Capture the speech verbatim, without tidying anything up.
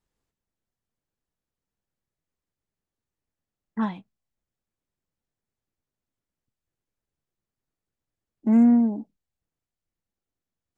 はい。うん。